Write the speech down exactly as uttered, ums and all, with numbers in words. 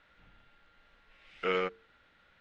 Äh,